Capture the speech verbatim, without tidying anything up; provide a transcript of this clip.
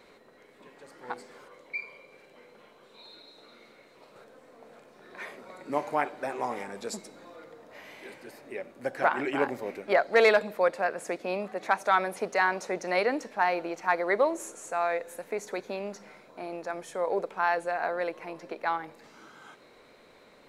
Not quite that long, Anna, just, just, just yeah, the cup, right, you're right. looking forward to it. Yeah, really looking forward to it this weekend. The Trust Diamonds head down to Dunedin to play the Otago Rebels, so it's the first weekend, and I'm sure all the players are, are really keen to get going.